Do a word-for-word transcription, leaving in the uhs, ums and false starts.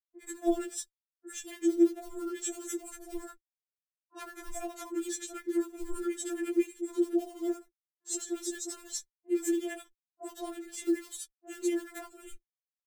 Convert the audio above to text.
Systems,